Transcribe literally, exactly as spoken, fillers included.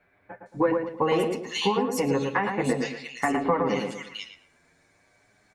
Westlake School en Los Ángeles, California.